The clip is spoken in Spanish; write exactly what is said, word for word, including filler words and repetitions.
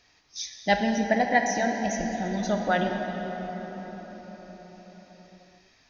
La principal atracción es el famoso acuario.